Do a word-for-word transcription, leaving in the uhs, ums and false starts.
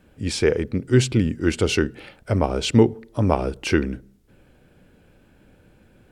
især i den østlige Østersø, er meget små og meget tynde.